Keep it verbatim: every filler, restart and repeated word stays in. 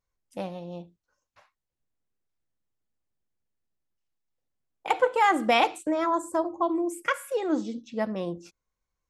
É, é porque as bets, né, elas são como os cassinos de antigamente.